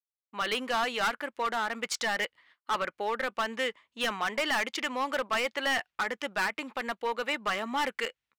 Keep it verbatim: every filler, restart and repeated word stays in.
Malinga yorker போட ஆரம்பிச்சிட்டாரு. அவர் போடுற பந்து என் மண்டையில அடிச்சிடுமோங்கிற பயத்துல அடுத்து பேட்டிங் பண்ண போகவே பயமா இருக்கு.